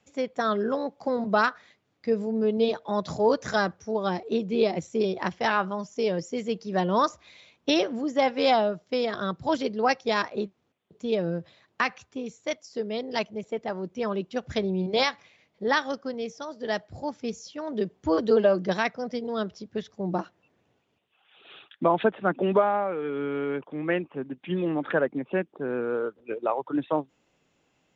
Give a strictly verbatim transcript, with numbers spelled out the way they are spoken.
C'est un long combat que vous menez, entre autres, pour aider à, ces, à faire avancer ces équivalences. Et vous avez fait un projet de loi qui a été acté cette semaine. La Knesset a voté en lecture préliminaire la reconnaissance de la profession de podologue. Racontez-nous un petit peu ce combat. Bah en fait, c'est un combat euh, qu'on mène depuis mon entrée à la Knesset, euh, la reconnaissance